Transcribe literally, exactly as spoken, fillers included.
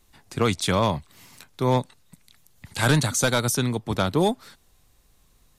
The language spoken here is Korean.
들어있죠. 또 다른 작사가가 쓰는 것보다도